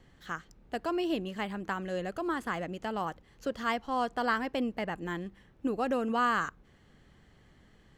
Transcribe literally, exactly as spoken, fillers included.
ค่ะแต่ก็ไม่เห็นมีใครทำตามเลยแล้วก็มาสายแบบนี้ตลอดสุดท้ายพอตารางไม่เป็นไปแบบนั้นหนูก็โดนว่า